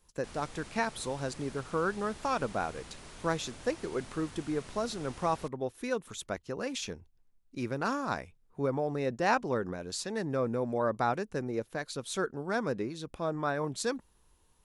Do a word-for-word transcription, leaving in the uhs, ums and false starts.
that Doctor Capsule has neither heard nor thought about it, for I should think it would prove to be a pleasant and profitable field for speculation. Even I, who am only a dabbler in medicine and know no more about it than the effects of certain remedies upon my own symptoms.